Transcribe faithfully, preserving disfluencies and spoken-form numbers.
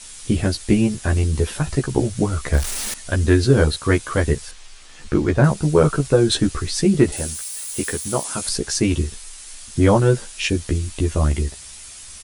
He has been an indefatigable worker and deserves great credit, but without the work of those who preceded him, he could not have succeeded. The honour should be divided.